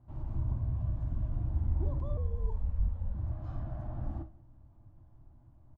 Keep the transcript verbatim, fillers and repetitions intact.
Woohoo!